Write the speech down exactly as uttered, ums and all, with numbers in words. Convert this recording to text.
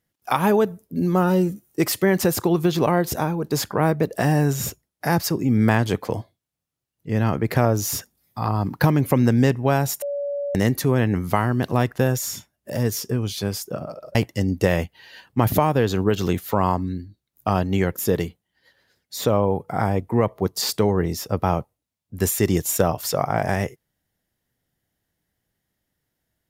I would, my experience at School of Visual Arts, I would describe it as absolutely magical, you know, because um, coming from the Midwest and into an environment like this, it's, it was just uh, night and day. My father is originally from uh, New York City. So I grew up with stories about the city itself. So I,